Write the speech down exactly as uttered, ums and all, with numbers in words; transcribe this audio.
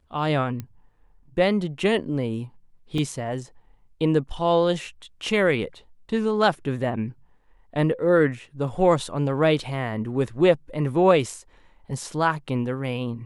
Ion. Bend gently, he says, in the polished chariot to the left of them, and urge the horse on the right hand with whip and voice, and slacken the rein.